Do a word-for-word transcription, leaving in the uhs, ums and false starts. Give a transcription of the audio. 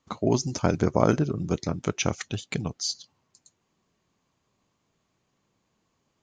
großen Teil bewaldet und wird landwirtschaftlich genutzt.